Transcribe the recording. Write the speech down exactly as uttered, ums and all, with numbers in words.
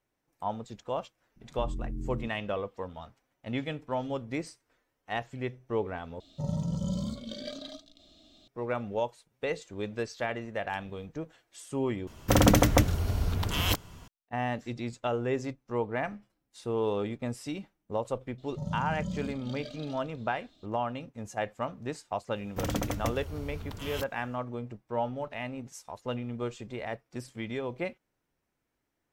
how much it costs? It costs like forty-nine dollars per month, and you can promote this affiliate program. Program works best with the strategy that I'm going to show you, and it is a legit program. So you can see lots of people are actually making money by learning inside from this Hustler University. Now let me make you clear that I'm not going to promote any this Hustler University at this video, okay?